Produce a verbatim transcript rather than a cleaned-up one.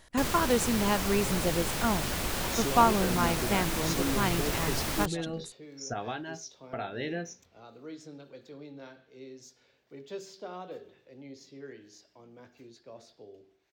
Her father seemed to have reasons of his own for following my example and declining to ask questions. Sabanas, praderas. Uh, the reason that we're doing that is we've just started a new series on Matthew's Gospel.